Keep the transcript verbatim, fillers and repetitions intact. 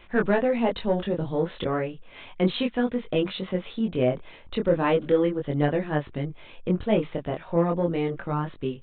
Her brother had told her the whole story, and she felt as anxious as he did to provide Lily with another husband in place of that horrible man Crosby.